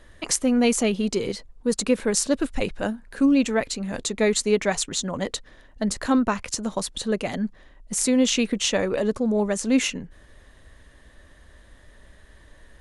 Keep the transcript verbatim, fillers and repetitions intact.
Next thing they say he did was to give her a slip of paper, coolly directing her to go to the address written on it, and to come back to the hospital again as soon as she could show a little more resolution.